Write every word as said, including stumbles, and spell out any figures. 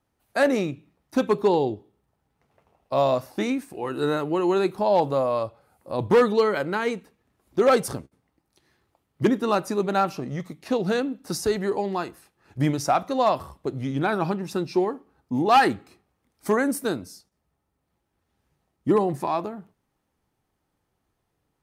any typical uh, thief, or uh, what, what are they called, uh, a burglar at night, they're reitzchem. You could kill him to save your own life. But you're not one hundred percent sure. Like, for instance, your own father,